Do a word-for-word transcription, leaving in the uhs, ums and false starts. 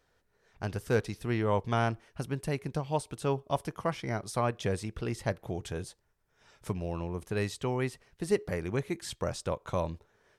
And a thirty-three-year-old man has been taken to hospital after crushing outside Jersey Police Headquarters. For more on all of today's stories, visit bailiwick express dot com.